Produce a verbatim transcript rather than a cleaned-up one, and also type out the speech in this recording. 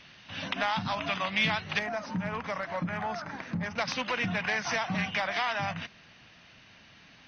la autonomía de la SUNEDU, que recordemos es la superintendencia encargada